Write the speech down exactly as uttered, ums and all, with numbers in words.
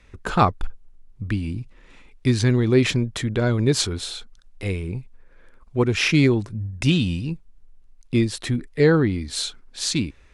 Cup, B, is in relation to Dionysus, A, what a shield, D, is to Ares, C.